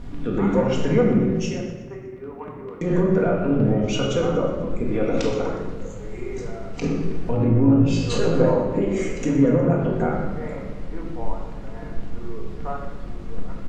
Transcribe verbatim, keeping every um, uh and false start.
Dopo i vostri amici incontrate un buon sacerdote che vi ha dato tanto, o dei buoni sacerdoti che vi hanno dato tanto.